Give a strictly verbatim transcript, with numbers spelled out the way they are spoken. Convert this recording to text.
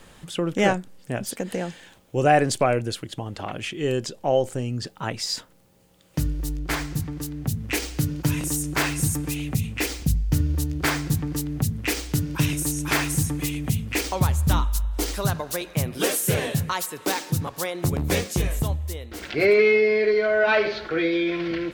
sort of trip. Yeah, yes. That's a good deal. Well, that inspired this week's montage. It's all things ice. Ice, ice, baby. Ice, ice, baby. All right, stop, collaborate, and listen. Ice is back with my brand new invention. Something. Get your ice cream